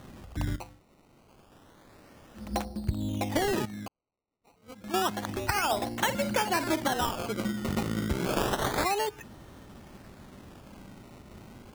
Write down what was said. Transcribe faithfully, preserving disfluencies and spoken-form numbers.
Ow! I just got that bit by accident.